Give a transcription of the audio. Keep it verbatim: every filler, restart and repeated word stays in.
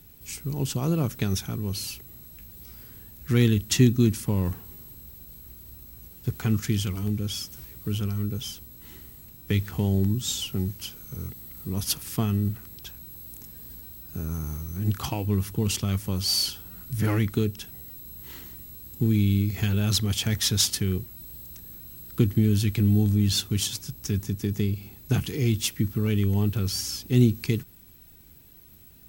So also other Afghans had was really too good for the countries around us, the neighbors around us. Big homes and uh, lots of fun. And, uh, in Kabul, of course, life was very good. We had as much access to good music and movies, which is the, the, the, the, that age people really want as any kid.